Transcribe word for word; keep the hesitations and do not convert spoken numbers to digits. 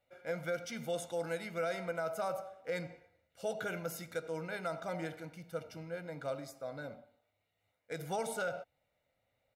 Են վերջի ոսկորների վրայի մնացած են փոքր մսի կտորներն անգամ երկնքի թռչուններն են գալիս տանեմ։ Այդ որսը